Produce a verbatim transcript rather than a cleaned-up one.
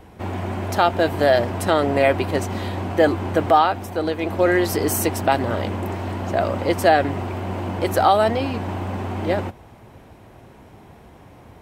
top of the tongue there, because the the box, the living quarters, is six by nine. So it's um it's all I need. Yep.